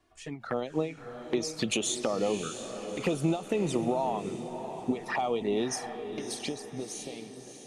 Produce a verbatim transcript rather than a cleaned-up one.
option currently is to just start over, because nothing's wrong with how it is. It's just the same.